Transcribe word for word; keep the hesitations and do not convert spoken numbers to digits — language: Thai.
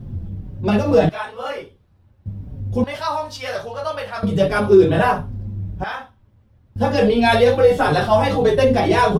มันก็เหมือนกันเว้ยคุณไม่เข้าห้องเชียร์แต่คุณก็ต้องไปทำกิจกรรมอื่นไหมล่ะฮะถ้าเกิดมีงานเลี้ยงบริษัทแล้วเขาให้คุณไปเต้นไก่ย่าง